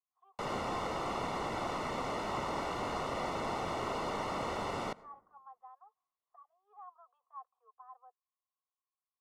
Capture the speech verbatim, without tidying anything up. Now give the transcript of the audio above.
कार्यक्रममा जानु साह्रै राम्रो विचार थियो पार्वती।